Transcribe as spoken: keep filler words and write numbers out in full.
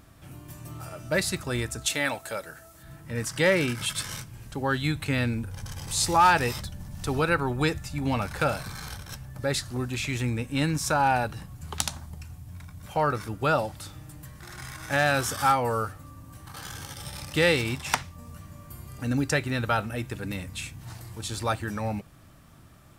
Uh, basically, it's a channel cutter, and it's gauged to where you can slide it to whatever width you want to cut. Basically, we're just using the inside part of the welt as our gauge, and then we take it in about an eighth of an inch, which is like your normal.